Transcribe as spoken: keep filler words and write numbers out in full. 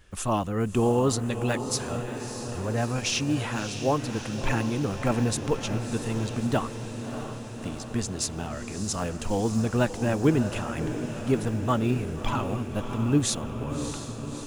Her father adores and neglects her, and whenever she has wanted a companion or governess butcher, the thing has been done. These business Americans, I am told, neglect their womenkind, give them money and power, and let them loose on the world.